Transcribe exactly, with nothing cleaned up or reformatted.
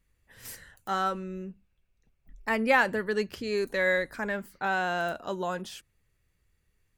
Um, and yeah, they're really cute. They're kind of uh, a launch